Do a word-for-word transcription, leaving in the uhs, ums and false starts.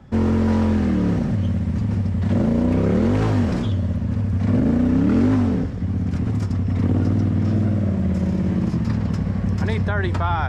I need thirty-five.